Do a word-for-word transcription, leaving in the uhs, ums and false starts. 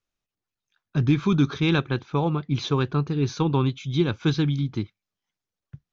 À défaut de créer la plateforme, il serait intéressant d'en étudier la faisabilité.